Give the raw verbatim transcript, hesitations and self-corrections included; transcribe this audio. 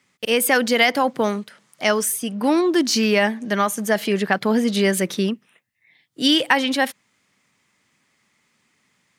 Esse é o Direto ao Ponto. É o segundo dia do nosso desafio de quatorze dias aqui. E a gente vai